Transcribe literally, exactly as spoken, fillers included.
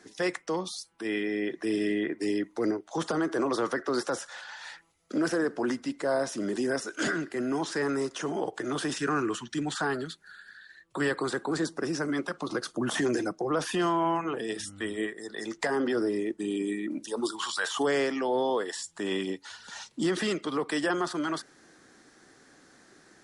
efectos de, de, de, bueno, justamente, ¿no? Los efectos de estas, una serie de políticas y medidas que no se han hecho o que no se hicieron en los últimos años, cuya consecuencia es precisamente pues la expulsión de la población, este, el, el cambio de, de, digamos, de usos de suelo, este, y en fin, pues lo que ya más o menos